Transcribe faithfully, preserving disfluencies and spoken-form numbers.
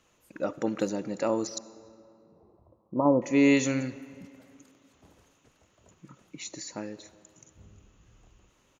Da pumpt das halt nicht aus. Meinetwegen mach ich das halt.